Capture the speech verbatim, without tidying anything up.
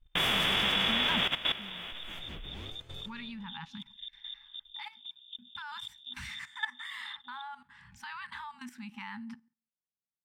What do you have, Ashley? Both. um, so I went home this weekend.